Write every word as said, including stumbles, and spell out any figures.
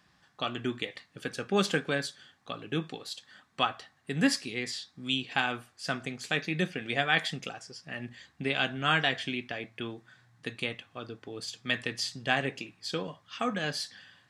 call a do get. If it's a post request, call a do post. But in this case, we have something slightly different. We have action classes, and they are not actually tied to the get or the post methods directly. So how does